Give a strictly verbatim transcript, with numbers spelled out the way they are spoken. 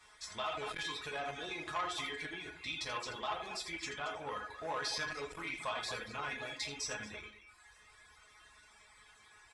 Loudon officials could add a million cars to your commute. Details at loudons future dot org or seven oh three, five seven nine, nineteen seventy.